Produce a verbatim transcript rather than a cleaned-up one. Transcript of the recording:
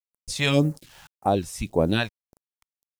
al psicoanálisis.